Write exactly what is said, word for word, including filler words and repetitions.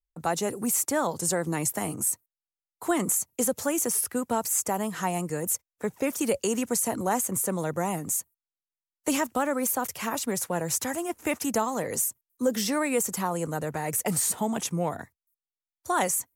budget, we still deserve nice things. Quince is a place to scoop up stunning high-end goods for fifty to eighty percent less than similar brands. They have buttery soft cashmere sweaters starting at fifty dollars, luxurious Italian leather bags, and so much more. Plus,